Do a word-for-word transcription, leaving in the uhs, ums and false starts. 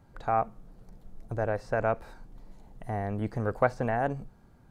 top that I set up, and you can request an ad.